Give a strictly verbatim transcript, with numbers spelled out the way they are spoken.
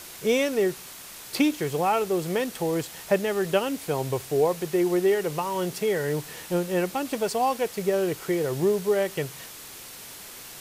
And their teachers, a lot of those mentors had never done film before, but they were there to volunteer. And, and a bunch of us all got together to create a rubric, and